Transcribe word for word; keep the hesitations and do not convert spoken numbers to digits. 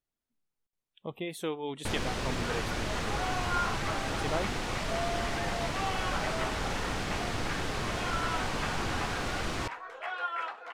Okay, so we'll just get back on with the rest of it. Say bye.